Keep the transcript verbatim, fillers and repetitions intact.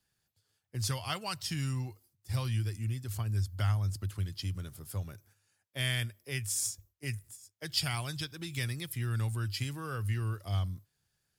And so I want to tell you that you need to find this balance between achievement and fulfillment. And it's it's a challenge at the beginning if you're an overachiever or if you're um,